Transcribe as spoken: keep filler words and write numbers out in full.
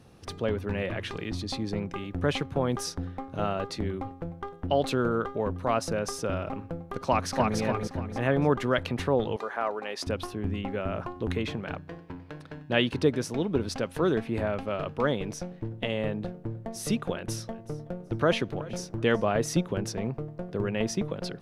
to play with Renee, actually, is just using the pressure points uh, to alter or process uh, the clocks coming in, clocks, clocks, and having more direct control over how Renee steps through the uh, location map. Now you could take this a little bit of a step further if you have uh, brains and sequence the pressure points, thereby sequencing the Renee sequencer.